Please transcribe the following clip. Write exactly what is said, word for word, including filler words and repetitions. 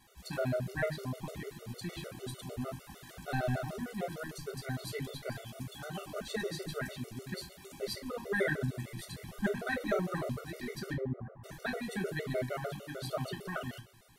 uh, based on the public and the t-shirt was torn up. Uh, I went over into the town to see what's going on, and I might share this interaction with you because they seem a lot rarer than they used to. Maybe I'm wrong, but they do to me. Let me do the video, guys, we're going to start it right now.